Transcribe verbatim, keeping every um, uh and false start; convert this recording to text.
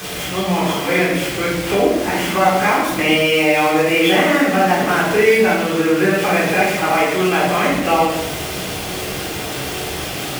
Non, je peux tout, je suis vacances, mais on a des gens en bonne santé dans nos usines forestières qui travaillent tout le matin, donc